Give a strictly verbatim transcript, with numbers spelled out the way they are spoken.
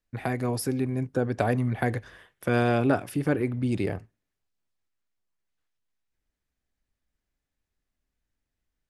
من حاجة، واصل لي ان انت بتعاني من حاجة. فلا، في فرق كبير يعني.